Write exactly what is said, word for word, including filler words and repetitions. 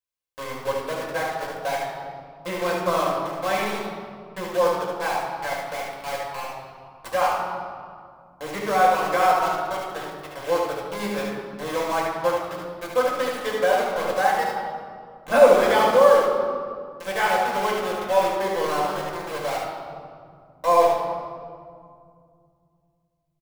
what doesn't actually affect. He was uh, complaining to work the past, that type of God. When you drive on God, not the person can work the heathen, and you don't like the person. Did certain things get better for the baggage? No, they got worse. They got a situation with all these people around. Think about it. Oh.